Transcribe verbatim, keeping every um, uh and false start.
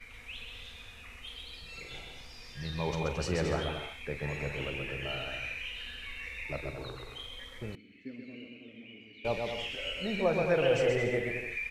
Niin mä uskon, että siellä teknologia tulee tekemään läpipurua. Ja minkälaisia terveisiä